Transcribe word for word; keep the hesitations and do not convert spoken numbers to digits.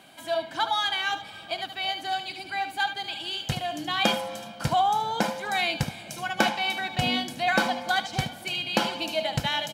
So come on out in the fan zone. You can grab something to eat, get a nice cold drink. It's one of my favorite bands. They're on the Clutch Hit C D. You can get that.